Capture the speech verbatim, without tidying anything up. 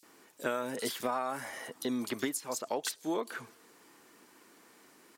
Äh, ich war im Gebetshaus Augsburg